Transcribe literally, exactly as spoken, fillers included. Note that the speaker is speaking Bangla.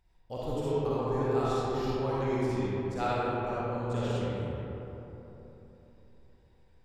অথচ আমাদের আসতে সময় লেগেছে চার ঘন্টা পঞ্চাশ মিনিট।